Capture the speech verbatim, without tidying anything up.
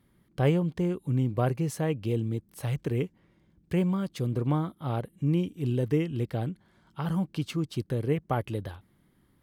ᱛᱟᱭᱚᱢᱛᱮ ᱩᱱᱤ ᱵᱟᱨᱜᱮᱥᱟᱭ ᱜᱮᱞ ᱢᱤᱛ ᱥᱟᱹᱦᱤᱛᱨᱮ ᱯᱨᱮᱢᱟ ᱪᱚᱱᱫᱨᱚᱢᱟ ᱟᱨ ᱱᱤ ᱤᱞᱞᱟᱫᱮ ᱞᱮᱠᱟᱱ ᱟᱨᱦᱚᱸ ᱠᱤᱪᱷᱩ ᱪᱤᱛᱟᱹᱨ ᱨᱮᱭ ᱯᱟᱴᱷ ᱞᱮᱫᱟ ᱾